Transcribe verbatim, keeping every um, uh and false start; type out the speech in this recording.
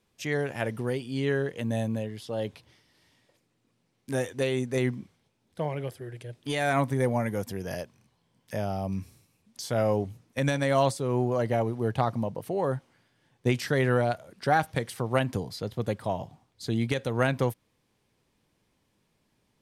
year, had a great year, and then there's like they they, they don't want to go through it again. Yeah, I don't think they want to go through that. Um, so and then they also, like I we were talking about before, they trade uh, draft picks for rentals. That's what they call. So you get the rental